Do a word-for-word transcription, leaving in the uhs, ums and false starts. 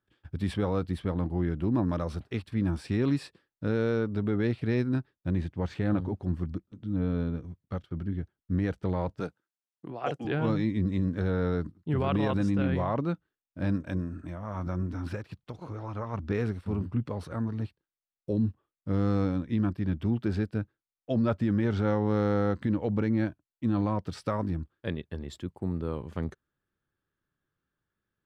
Het is wel, het is wel een goede doelman, maar als het echt financieel is, uh, de beweegredenen, dan is het waarschijnlijk mm. ook om Verb- uh, Bart Verbrugge meer te laten Waard, ja. in, in, uh, in waarde in uw waarde. En, en ja, dan, dan ben je toch wel raar bezig voor een club als Anderlecht om uh, iemand in het doel te zetten, omdat hij meer zou uh, kunnen opbrengen in een later stadium. En, en is het ook om de van